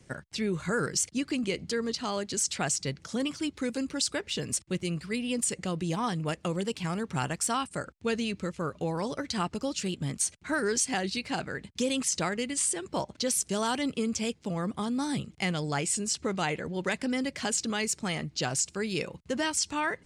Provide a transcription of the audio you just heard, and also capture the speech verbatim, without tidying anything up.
Through Hers, you can get dermatologist-trusted, clinically proven prescriptions with ingredients that go beyond what over-the-counter products offer. Whether you prefer oral or topical treatments, Hers has you covered. Getting started is simple. Just fill out an intake form online, and a licensed provider will recommend a customized plan just for you. The best part?